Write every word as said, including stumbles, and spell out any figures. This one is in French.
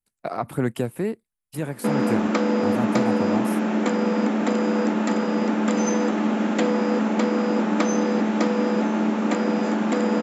Après le café, direction le terrain. À vingt heures, on commence.